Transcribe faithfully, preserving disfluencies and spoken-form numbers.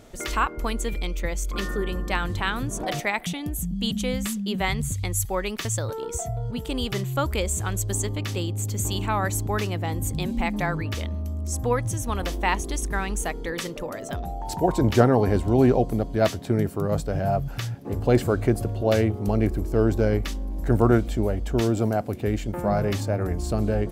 top points of interest, including downtowns, attractions, beaches, events, and sporting facilities. We can even focus on specific dates to see how our sporting events impact our region. Sports is one of the fastest growing sectors in tourism. Sports in general has really opened up the opportunity for us to have a place for our kids to play Monday through Thursday, converted it to a tourism application Friday, Saturday, and Sunday.